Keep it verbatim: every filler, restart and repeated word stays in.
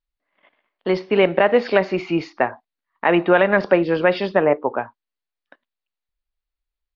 L'estil emprat és classicista, habitual en els Països Baixos de l'època.